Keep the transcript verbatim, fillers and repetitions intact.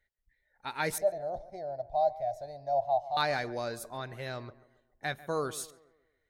I, I said it earlier in a podcast. I didn't know how high I was on him at first.